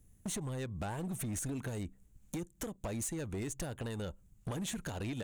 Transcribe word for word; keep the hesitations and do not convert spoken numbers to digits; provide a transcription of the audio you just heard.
ആവശ്യമായ ബാങ്ക് ഫീസുകൾക്കായി എത്ര പൈസയാ വേസ്റ്റ് ആക്കണേന്ന് മനുഷ്യർക്ക് അറിയില്ല.